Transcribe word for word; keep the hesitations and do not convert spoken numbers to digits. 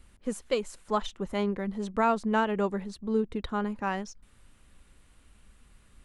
his face flushed with anger and his brows knotted over his blue Teutonic eyes.